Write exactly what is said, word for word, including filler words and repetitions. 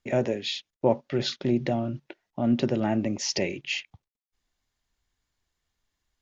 The others walked briskly down onto the landing stage.